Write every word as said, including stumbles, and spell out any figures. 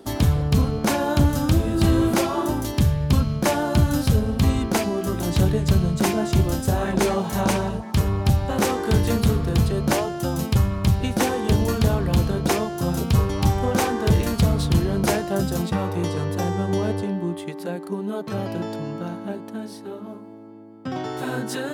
苦恼他的同伴，爱他手，他真